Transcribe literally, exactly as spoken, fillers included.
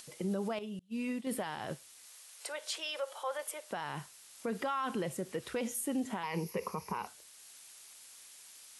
in the way you deserve to achieve a positive birth, regardless of the twists and turns that crop up.